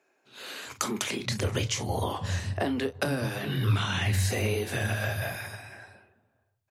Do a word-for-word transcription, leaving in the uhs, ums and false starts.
Complete the ritual and earn my favor.